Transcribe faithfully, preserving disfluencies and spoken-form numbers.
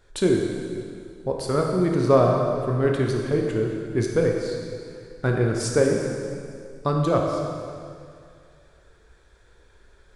two. Whatsoever we desire from motives of hatred is base, and in a state unjust.